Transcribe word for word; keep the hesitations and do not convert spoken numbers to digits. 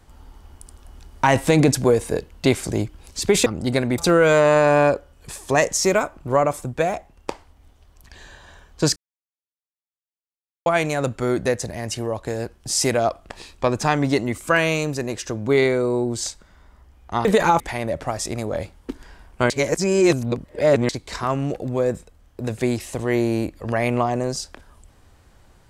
I think it's worth it, definitely. Especially you're going to be after a flat setup right off the bat. Just buy any other boot that's an anti-rocker setup. By the time you get new frames and extra wheels, um, if you are paying that price anyway. It's to come with the V three rain liners.